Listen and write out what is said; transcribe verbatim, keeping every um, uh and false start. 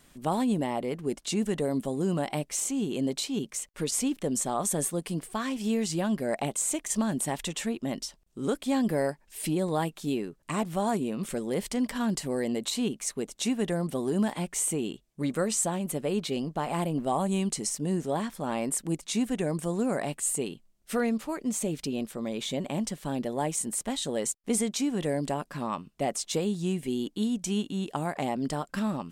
Volume added with Juvederm Voluma X C in the cheeks perceived themselves as looking five years younger at six months after treatment. Look younger, feel like you. Add volume for lift and contour in the cheeks with Juvederm Voluma X C. Reverse signs of aging by adding volume to smooth laugh lines with Juvederm Volure X C. For important safety information and to find a licensed specialist, visit Juvederm dot com. That's J U V E D E R M dot com.